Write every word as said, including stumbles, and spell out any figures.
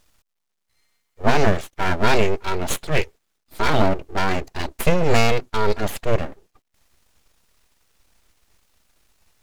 Runners are running on a street, followed by a two men on a scooter.